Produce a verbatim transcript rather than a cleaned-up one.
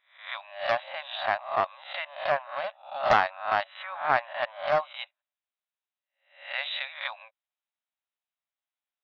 dùng giá thêm sản phẩm trên trang web của bạn mà chưa hoàn thành giao dịch. Để sử dụng